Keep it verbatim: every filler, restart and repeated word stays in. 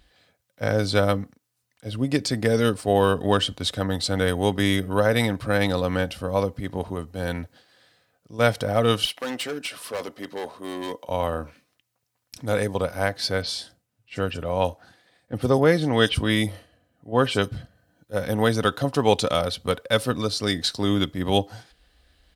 As um, as we get together for worship this coming Sunday, we'll be writing and praying a lament for all the people who have been left out of Spring Church, for all the people who are not able to access church at all, and for the ways in which we worship uh, in ways that are comfortable to us, but effortlessly exclude the people